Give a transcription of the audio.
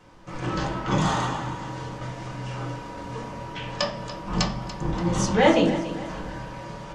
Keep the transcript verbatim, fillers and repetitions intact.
And it's ready.